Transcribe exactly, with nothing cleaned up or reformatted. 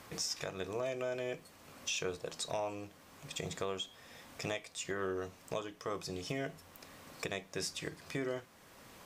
It's got a little line on it, shows that it's on. You can change colors. Connect your logic probes into here. Connect this to your computer.